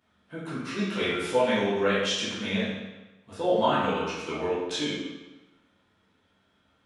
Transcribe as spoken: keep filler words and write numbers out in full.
How completely the fawning old wretch took me in, with all my knowledge of the world too.